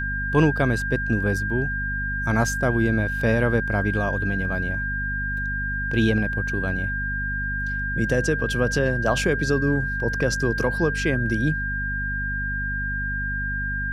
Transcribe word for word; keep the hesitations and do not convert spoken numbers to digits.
ponúkame spätnú väzbu a nastavujeme férové pravidlá odmeňovania. Príjemné počúvanie. Vítajte, počúvate ďalšiu epizódu podcastu o trochu lepšie em dé.